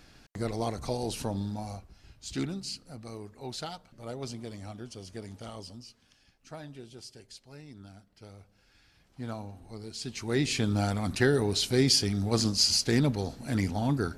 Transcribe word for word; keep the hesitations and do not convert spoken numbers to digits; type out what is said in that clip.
I got a lot of calls from uh, students about O S A P, but I wasn't getting hundreds, I was getting thousands. Trying to just explain that, uh, you know, the situation that Ontario was facing wasn't sustainable any longer.